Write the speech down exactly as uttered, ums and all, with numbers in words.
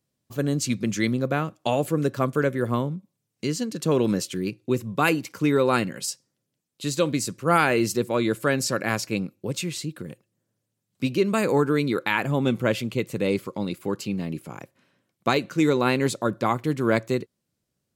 confidence you've been dreaming about, all from the comfort of your home, isn't a total mystery with Byte clear aligners. Just don't be surprised if all your friends start asking, what's your secret? Begin by ordering your at-home impression kit today for only fourteen ninety-five dollars. Byte clear aligners are doctor-directed